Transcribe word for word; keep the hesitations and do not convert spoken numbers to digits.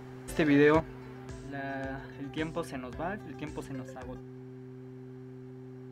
este video. La, el tiempo se nos va, el tiempo se nos agota.